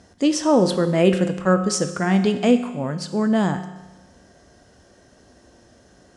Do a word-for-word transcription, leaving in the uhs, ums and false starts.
These holes were made for the purpose of grinding acorns or nuts.